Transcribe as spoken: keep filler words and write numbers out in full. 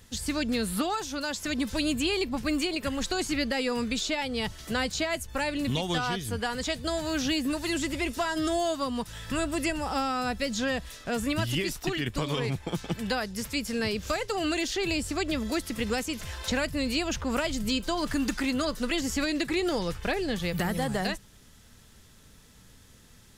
Сегодня ЗОЖ, у нас сегодня понедельник, по понедельникам мы что себе даем? Обещание начать правильно новую питаться, жизнь. да, начать новую жизнь. Мы будем жить теперь по-новому. Мы будем, э, опять же, заниматься Есть физкультурой. Да, действительно. И поэтому мы решили сегодня в гости пригласить очаровательную девушку, врач, диетолог, эндокринолог. Но прежде всего эндокринолог, правильно же я да, понимаю? Да, да, да.